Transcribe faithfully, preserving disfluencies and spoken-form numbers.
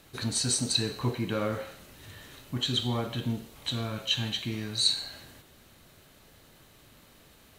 the consistency of cookie dough, which is why it didn't uh, change gears.